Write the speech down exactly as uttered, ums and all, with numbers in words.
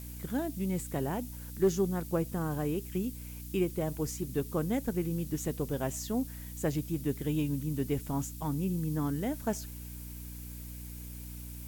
craint d'une escalade, le journal Kawaitan écrit « Il était impossible de connaître les limites de cette opération. S'agit-il de créer une ligne de défense en éliminant l'infrastructure »